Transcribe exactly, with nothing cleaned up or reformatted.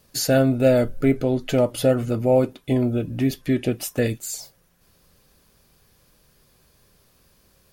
He sent their people to observe the void in the disputed states.